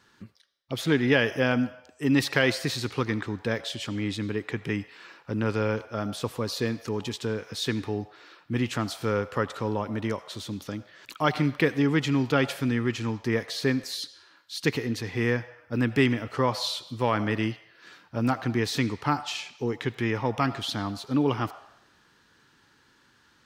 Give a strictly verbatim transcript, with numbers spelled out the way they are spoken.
Absolutely, yeah. Um, in this case, this is a plugin called Dex, which I'm using, but it could be another um, software synth or just a, a simple MIDI transfer protocol like MIDIOX or something. I can get the original data from the original D X synths, stick it into here, and then beam it across via MIDI. And that can be a single patch, or it could be a whole bank of sounds. And all I have